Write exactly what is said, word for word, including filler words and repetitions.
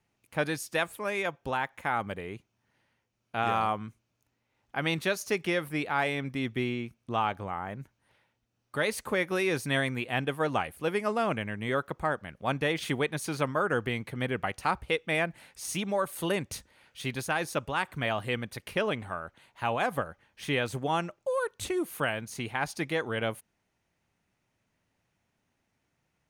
because it's definitely a black comedy. Um, yeah. I mean, just to give the I M D B logline, Grace Quigley is nearing the end of her life, living alone in her New York apartment. One day, she witnesses a murder being committed by top hitman Seymour Flint. She decides to blackmail him into killing her. However, she has one or two friends he has to get rid of.